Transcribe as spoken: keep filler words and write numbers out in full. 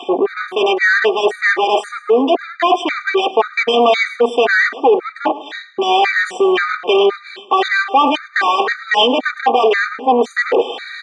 O senador vai fazer a segunda parte, né? Porque uma sociedade, né? Assim, tem a conversada, ainda trabalhando como